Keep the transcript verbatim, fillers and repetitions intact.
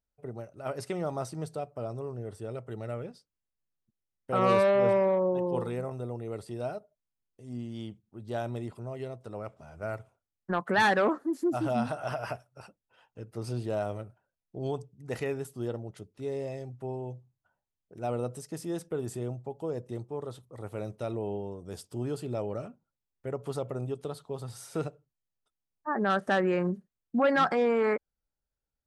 Primera, la- es que mi mamá sí me estaba pagando la universidad la primera vez, pero después me Oh, corrieron de la universidad y pues ya me dijo, no, yo no te la voy a pagar. no, claro. Ajá. Entonces ya bueno, hubo- dejé de estudiar mucho tiempo. La verdad es que sí desperdicié un poco de tiempo res- referente a lo de estudios y laboral, pero pues aprendí otras cosas. Ah, no, está bien. Bueno, Y- eh,